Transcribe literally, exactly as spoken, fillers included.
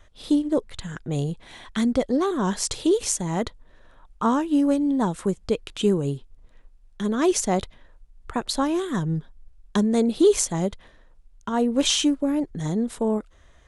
He looked at me, and at last he said, "Are you in love with Dick Dewy?" And I said, "Perhaps I am." And then he said, "I wish you weren't then, for